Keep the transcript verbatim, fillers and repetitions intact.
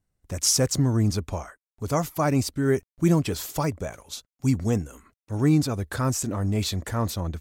that sets Marines apart. With our fighting spirit, we don't just fight battles, we win them. Marines are the constant our nation counts on to